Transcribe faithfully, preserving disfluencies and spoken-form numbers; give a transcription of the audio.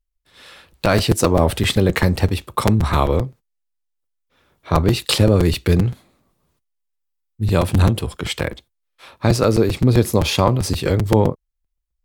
Da ich jetzt aber auf die Schnelle keinen Teppich bekommen habe, habe ich, clever wie ich bin, mich auf ein Handtuch gestellt. Heißt also, ich muss jetzt noch schauen, dass ich irgendwo